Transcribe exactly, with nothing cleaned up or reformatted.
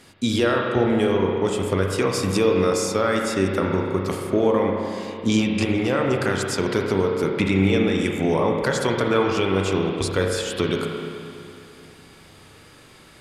И я помню, очень фанател, сидел на сайте, там был какой-то форум. И для меня, мне кажется, вот эта вот перемена его... А кажется, он тогда уже начал выпускать, что ли,